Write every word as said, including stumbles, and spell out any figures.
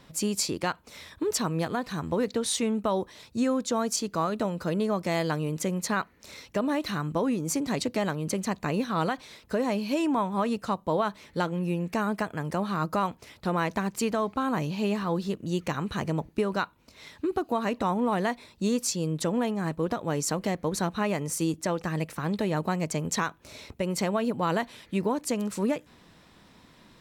支持㗎。咁尋日咧，譚寶亦都宣布要再次改動佢呢個嘅能源政策。咁喺譚寶原先提出嘅能源政策底下咧，佢係希望可以確保啊能源價格能夠下降，同埋達至到巴黎氣候協議減排嘅目標㗎。咁不過喺黨內咧，以前總理艾保德為首嘅保守派人士就大力反對有關嘅政策，並且威脅話咧，如果政府一